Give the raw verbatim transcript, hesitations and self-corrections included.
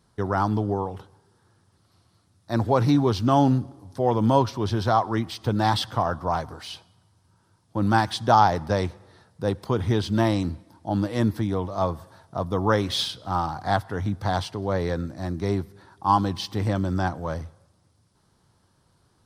around the world. And what he was known for the most was his outreach to NASCAR drivers. When Max died, they they put his name on the infield of, of the race uh, after he passed away and, and gave homage to him in that way.